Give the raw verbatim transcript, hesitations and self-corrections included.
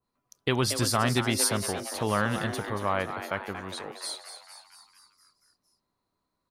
It was designed to be simple to learn and to provide effective results.